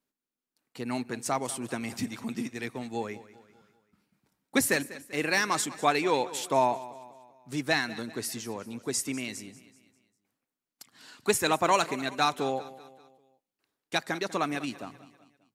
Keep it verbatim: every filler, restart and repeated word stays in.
che non pensavo assolutamente di condividere con voi. Questo è il rema sul quale io sto vivendo in questi giorni, in questi mesi. Questa è la parola che mi ha dato, che ha cambiato la mia vita.